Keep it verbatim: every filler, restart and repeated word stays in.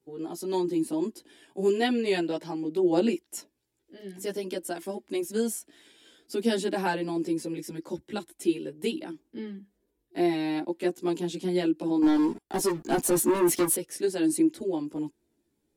alltså någonting sånt. Och hon nämner ju ändå att han mår dåligt. Mm. Så jag tänker att så här, förhoppningsvis så kanske det här är någonting som liksom är kopplat till det. Mm. Eh, och att man kanske kan hjälpa honom. Alltså att så här, minskad sexlust är en symptom på något